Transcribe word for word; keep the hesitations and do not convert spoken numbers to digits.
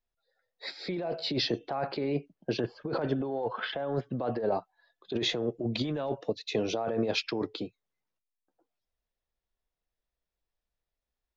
Chwila ciszy takiej, że słychać było chrzęst badyla, który się uginał pod ciężarem jaszczurki.